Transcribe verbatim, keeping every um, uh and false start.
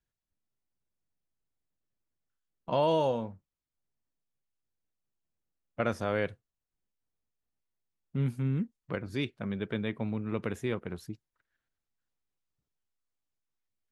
Oh, para saber. Ujú. Bueno, sí, también depende de cómo uno lo perciba, pero sí.